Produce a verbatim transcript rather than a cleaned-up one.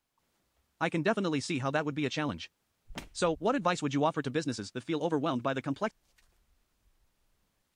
I can definitely see how that would be a challenge. So, what advice would you offer to businesses that feel overwhelmed by the complex